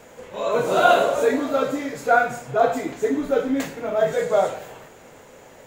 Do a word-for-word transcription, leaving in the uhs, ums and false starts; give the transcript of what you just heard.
Sengu Dachi stands. Dachi. Sengu Dachi means, you know, right leg back.